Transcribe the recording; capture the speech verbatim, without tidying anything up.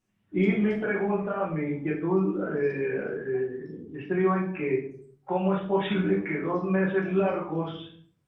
Y mi pregunta, mi inquietud eh, eh, estriba en que cómo es posible que dos meses largos